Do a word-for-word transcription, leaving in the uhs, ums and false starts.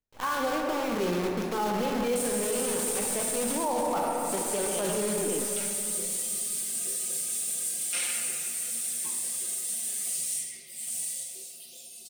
Ah, agora eu tô lembrando, o pessoal vender também as pecinhas de roupa. Porque elas faziam isso.